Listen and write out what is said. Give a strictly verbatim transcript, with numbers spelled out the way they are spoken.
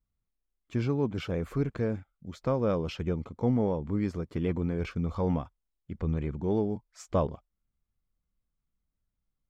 Тяжело дыша и фыркая, усталая лошаденка Комова вывезла телегу на вершину холма и, понурив голову, стала.